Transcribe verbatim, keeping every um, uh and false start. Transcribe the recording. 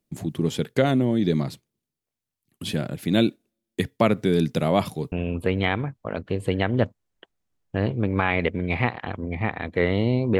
un futuro cercano y demás. O sea, al final es parte del trabajo. Ừ, giấy nhám á, gọi là cái giấy nhám Nhật. Đấy, mình mài để mình hạ mình hạ cái bề